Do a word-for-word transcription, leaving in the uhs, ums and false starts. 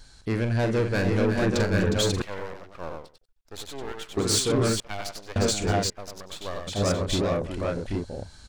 Even had there been no pretenders to carry on the cult, the Stuarts would still have passed into history as much loved by the people.